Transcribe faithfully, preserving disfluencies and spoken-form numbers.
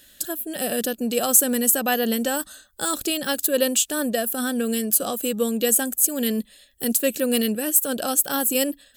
Treffen erörterten die Außenminister beider Länder auch den aktuellen Stand der Verhandlungen zur Aufhebung der Sanktionen, Entwicklungen in West- und Ostasien